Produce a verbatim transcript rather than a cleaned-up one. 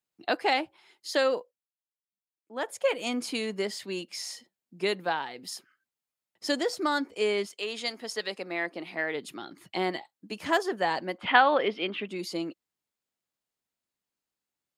Okay. So let's get into this week's good vibes. So this month is Asian Pacific American Heritage Month. And because of that, Mattel is introducing